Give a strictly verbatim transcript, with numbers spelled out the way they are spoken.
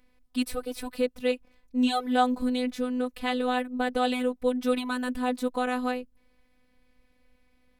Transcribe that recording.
কিছু কিছু ক্ষেত্রে নিয়ম লঙ্ঘনের জন্য খেলোয়াড় বা দলের উপর জরিমানা ধার্য করা হয়।